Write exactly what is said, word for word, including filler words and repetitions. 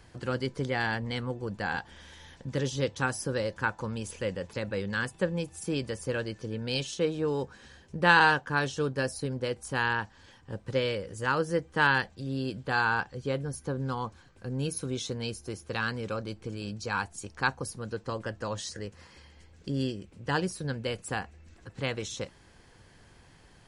Od roditelja ne mogu da drže časove kako misle da trebaju nastavnici, da se roditelji mešaju, da kažu da su im deca prezauzeta i da jednostavno nisu više na istoj strani roditelji i đaci. Kako smo do toga došli i da li su nam deca previše